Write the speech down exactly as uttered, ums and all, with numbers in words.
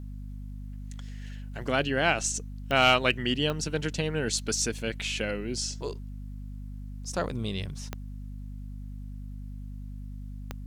I'm glad you asked. Uh, like mediums of entertainment or specific shows? Well, start with mediums.